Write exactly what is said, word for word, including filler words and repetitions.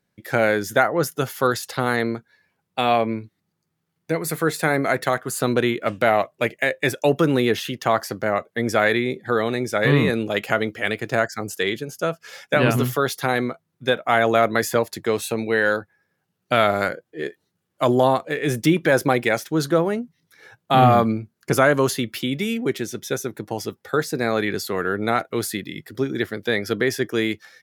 because that was the first time, um, that was the first time I talked with somebody about, like, a- as openly as she talks about anxiety, her own anxiety mm. and like having panic attacks on stage and stuff. That yeah. was the first time that I allowed myself to go somewhere uh, a lot as deep as my guest was going. Mm. Um, because I have O C P D, which is obsessive compulsive personality disorder, not O C D, completely different thing. So basically,